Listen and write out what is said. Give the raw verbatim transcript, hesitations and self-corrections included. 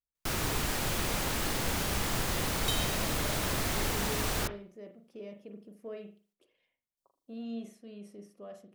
É porque é aquilo que foi isso, isso, isso, tu acha